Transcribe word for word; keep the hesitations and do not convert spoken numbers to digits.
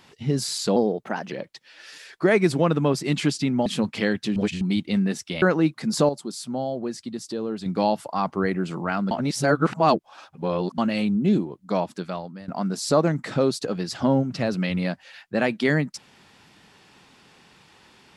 his soul project. Greg is one of the most interesting multidimensional characters we meet in this game. Currently consults with small whiskey distillers and golf operators around the on a new golf development on the southern coast of his home, Tasmania, that I guarantee